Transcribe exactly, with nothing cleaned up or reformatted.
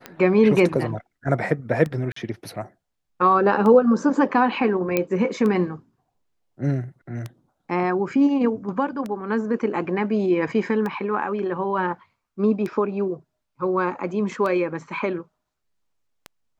جميل شفته كذا جدا. مره. انا بحب بحب نور الشريف بصراحه. اه لا، هو المسلسل كمان حلو، ما يتزهقش منه. امم امم آه وفي برضه بمناسبة الأجنبي، في فيلم حلو قوي اللي هو مي بي فور يو. هو قديم شوية بس حلو.